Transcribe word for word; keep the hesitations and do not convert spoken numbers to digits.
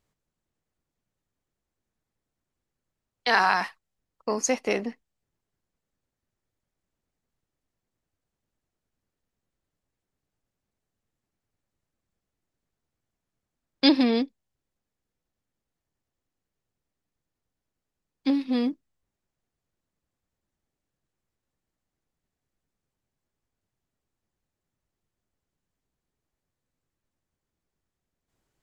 Ah, com certeza. Uhum, uhum.